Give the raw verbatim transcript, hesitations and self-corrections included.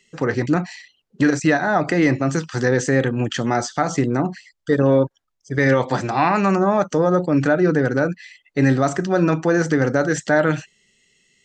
por ejemplo, yo decía, ah, ok, entonces pues debe ser mucho más fácil, ¿no? Pero, pero pues no, no, no, no, todo lo contrario, de verdad. En el básquetbol no puedes de verdad estar